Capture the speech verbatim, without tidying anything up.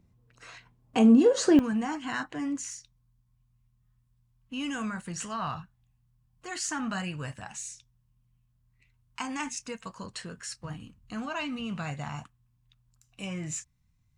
And usually when that happens, you know Murphy's Law, there's somebody with us. And that's difficult to explain. And what I mean by that is